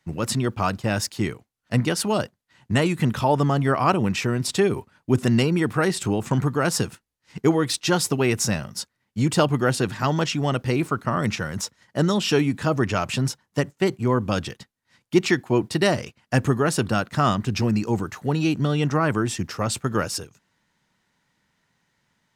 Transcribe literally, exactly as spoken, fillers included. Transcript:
what's in your podcast queue. And guess what? Now you can call them on your auto insurance too with the Name Your Price tool from Progressive. It works just the way it sounds. You tell Progressive how much you want to pay for car insurance, and they'll show you coverage options that fit your budget. Get your quote today at Progressive dot com to join the over twenty-eight million drivers who trust Progressive.